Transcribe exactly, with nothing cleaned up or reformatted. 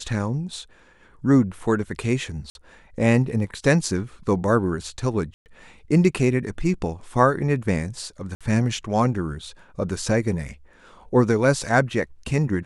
towns, rude fortifications, and an extensive, though barbarous, tillage, indicated a people far in advance of the famished wanderers of the Saguenay, or their less abject kindred